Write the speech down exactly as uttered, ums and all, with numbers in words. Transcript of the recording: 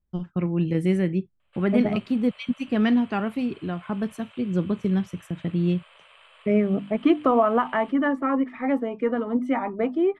السفر واللذيذة دي. وبعدين ايوه. اكيد ان انت كمان هتعرفي لو حابة تسافري تظبطي لنفسك سفريات. ايوه اكيد طبعا، لا اكيد هساعدك في حاجه زي كده لو انت عاجباكي.